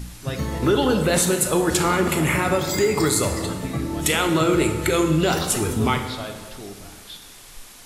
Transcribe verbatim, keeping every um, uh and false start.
Little investments over time can have a big result. Download and go nuts with Microsoft.